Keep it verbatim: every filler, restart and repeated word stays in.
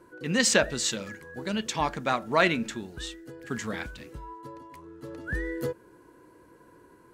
In this episode, we're going to talk about writing tools for drafting.